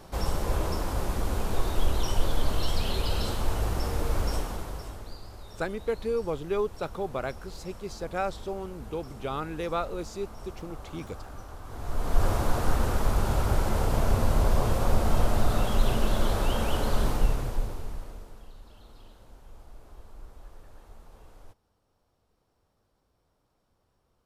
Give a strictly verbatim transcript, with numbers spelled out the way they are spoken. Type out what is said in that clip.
ژمہِ پٮ۪ٹھ وۄزلٮ۪و ژکھو برعکس ہیٚکہِ سٮ۪ٹھاہ سون دۄب جان لیوا ٲسِتھ تہٕ چھُنہٕ ٹھیٖک گژھان۔